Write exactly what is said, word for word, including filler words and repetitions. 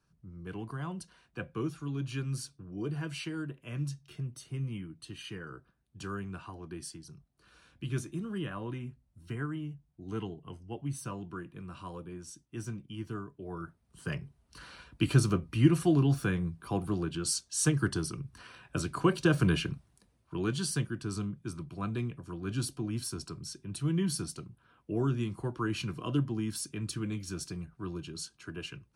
middle ground that both religions would have shared and continue to share during the holiday season. Because in reality, very little of what we celebrate in the holidays is an either-or thing, because of a beautiful little thing called religious syncretism. As a quick definition, religious syncretism is the blending of religious belief systems into a new system, or the incorporation of other beliefs into an existing religious tradition.